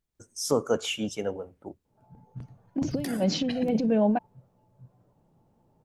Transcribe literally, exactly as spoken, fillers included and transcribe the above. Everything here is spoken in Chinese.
这个区间的温度。所以你们去那边就没有卖？